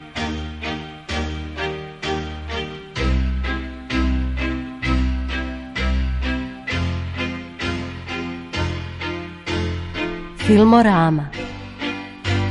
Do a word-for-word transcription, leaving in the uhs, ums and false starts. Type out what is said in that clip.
Filmorama.